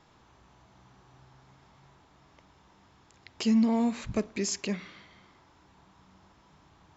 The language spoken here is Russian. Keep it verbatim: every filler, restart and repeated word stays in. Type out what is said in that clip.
кино в подписке